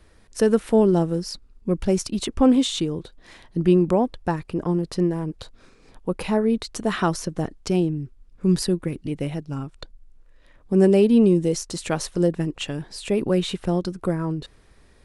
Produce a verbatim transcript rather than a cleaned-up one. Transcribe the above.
So the four lovers were placed each upon his shield, and being brought back in honour to Nantes, were carried to the house of that dame, whom so greatly they had loved. When the lady knew this distrustful adventure, straightway she fell to the ground,